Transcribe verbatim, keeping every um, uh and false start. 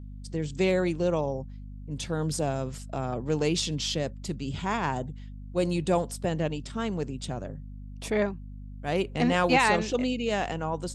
there's very little in terms of uh, relationship to be had when you don't spend any time with each other. True. Right. And, and now with yeah, social and, media and all the